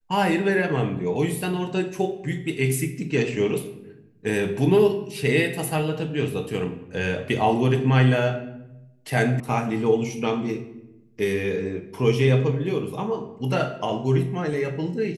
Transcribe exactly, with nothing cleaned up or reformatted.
Hayır veremem diyor. O yüzden orada çok büyük bir eksiklik yaşıyoruz. Ee, bunu şeye tasarlatabiliyoruz atıyorum. Ee, bir algoritmayla kendi tahlili oluşturan bir e, proje yapabiliyoruz. Ama bu da algoritmayla yapıldığı